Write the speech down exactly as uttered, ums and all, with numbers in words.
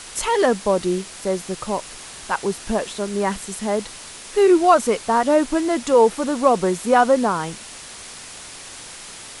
"Tell a body," says the cock that was perched on the ass's head. "Who was it that opened the door for the robbers the other night?"